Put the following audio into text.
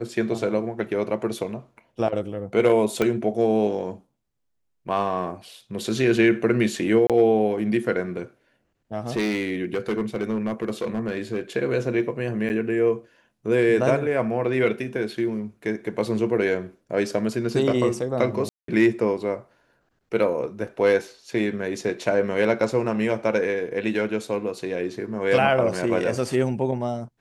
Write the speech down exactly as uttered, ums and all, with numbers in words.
siento serlo como cualquier otra persona, Claro, claro. pero soy un poco más, no sé si decir permisivo o indiferente. Ajá. Si yo estoy con- saliendo con una persona, me dice, che, voy a salir con mis amigas, yo le digo, de, Dale. dale, amor, divertite, sí, que, que pasen súper bien. Avísame si necesitas Sí, cual- tal cosa exactamente. y listo, o sea. Pero después, sí, me dice, che, me voy a la casa de un amigo a estar eh, él y yo, yo solo, sí, ahí sí me voy a enojar, Claro, me voy a sí, rayar. eso sí es un poco más.